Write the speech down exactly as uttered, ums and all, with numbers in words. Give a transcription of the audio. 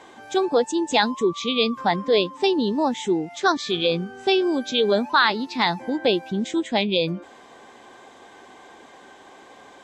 中国金奖主持人团队非你莫属，创始人非物质文化遗产湖北评书传人。